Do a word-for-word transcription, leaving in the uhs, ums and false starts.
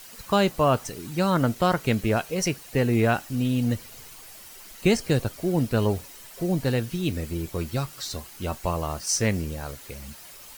kaipaat Jaanan tarkempia esittelyjä, niin keskeytä kuuntelu, kuuntele viime viikon jakso ja palaa sen jälkeen.